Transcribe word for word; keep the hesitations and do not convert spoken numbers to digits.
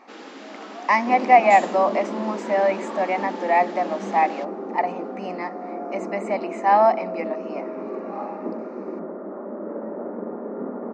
Ángel Gallardo es un museo de historia natural de Rosario, Argentina, especializado en biología.